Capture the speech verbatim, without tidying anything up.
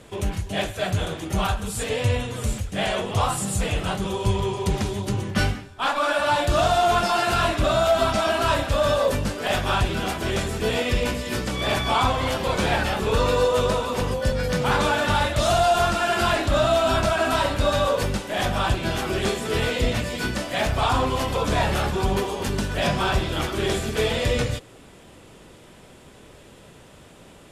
É Fernando quatrocentos, é o nosso senador. Agora é Laigô, agora é Laigô, agora é Laigô. É Marina presidente, é Paulo governador. Agora é Laigô, agora é Laigô, agora é Laigô. É Marina presidente, é Paulo governador. É Marina presidente.